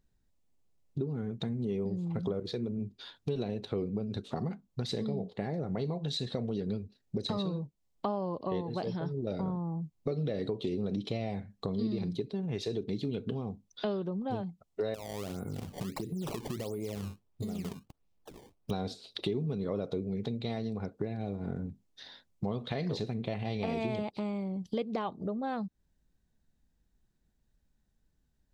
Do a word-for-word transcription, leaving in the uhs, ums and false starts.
Đúng rồi, tăng nhiều, hoặc Ừ. là sẽ mình, với lại thường bên thực phẩm á nó sẽ có Ừ. một cái là máy móc nó sẽ không bao giờ ngưng bên sản xuất á. Ờ. Ờ. Thì Ờ nó vậy sẽ có hả? Ờ. là vấn đề câu chuyện là đi ca, còn như đi hành Ừ. chính á, thì sẽ được nghỉ chủ nhật đúng không. Ừ đúng Nhưng rồi. thật ra là hành chính nó sẽ chia đôi ra, là Ừ. là kiểu mình gọi là tự nguyện tăng ca, nhưng mà thật ra là mỗi một tháng mình sẽ tăng ca hai ngày chủ nhật. À à, linh động đúng không?